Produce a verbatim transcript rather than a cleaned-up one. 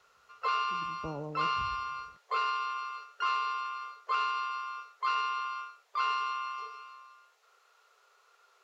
Балова.